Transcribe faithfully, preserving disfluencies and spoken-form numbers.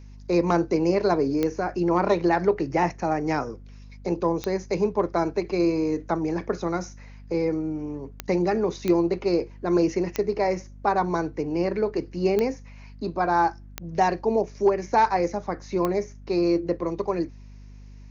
eh, mantener la belleza y no arreglar lo que ya está dañado. Entonces es importante que también las personas eh, tengan noción de que la medicina estética es para mantener lo que tienes y para dar como fuerza a esas facciones que de pronto con el